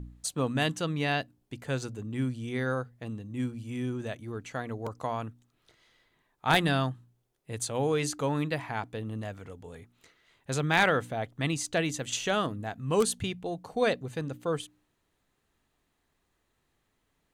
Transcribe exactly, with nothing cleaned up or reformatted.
momentum yet because of the new year and the new you that you were trying to work on. I know it's always going to happen inevitably. As a matter of fact, many studies have shown that most people quit within the first